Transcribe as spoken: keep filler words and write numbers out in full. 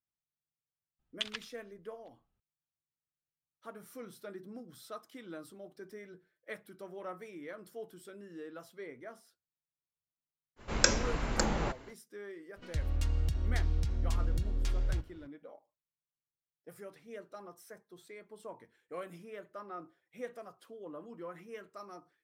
Men Michelle idag hade fullständigt mosat killen som åkte till ett av våra V M tjugohundranio i Las Vegas. Ja, visst, det är jättehäftigt. Men jag hade mosat den killen idag. Därför jag har ett helt annat sätt att se på saker. Jag har en helt annan, helt annat tålamod. Jag har en helt annan,